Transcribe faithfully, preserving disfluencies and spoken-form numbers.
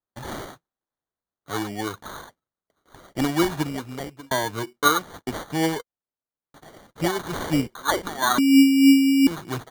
Oh, yeah. In wisdom you've made them all. The earth is full. Here is the sea.